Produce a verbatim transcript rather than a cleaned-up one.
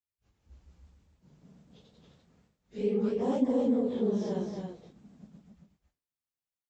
Перемотай на минуту назад.